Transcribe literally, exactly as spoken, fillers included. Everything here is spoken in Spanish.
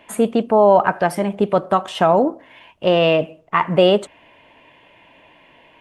así tipo actuaciones tipo talk show. Eh, de hecho,